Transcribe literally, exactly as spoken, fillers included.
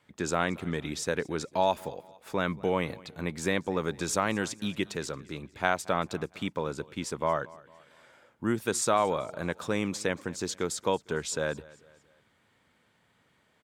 design committee said it was awful, flamboyant, an example of a designer's egotism being passed on to the people as a piece of art. Ruth Asawa, an acclaimed San Francisco sculptor, said,